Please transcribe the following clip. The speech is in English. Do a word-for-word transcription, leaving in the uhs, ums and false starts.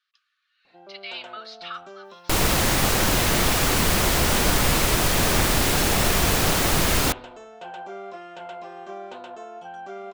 Today, most top-level...